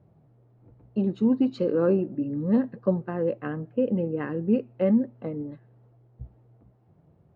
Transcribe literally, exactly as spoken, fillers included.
Il giudice Roy Bean compare anche negli albi N n.